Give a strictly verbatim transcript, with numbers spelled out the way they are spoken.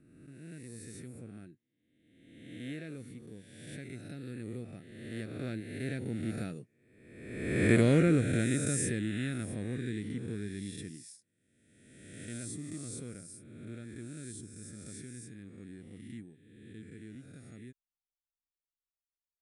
negociación formal. Y era lógico, ya que estando en Europa y actual era complicado. Pero ahora los planetas se alinean a favor del equipo de De Michelis. En las últimas horas, durante una de sus presentaciones en el Polideportivo, el periodista Javier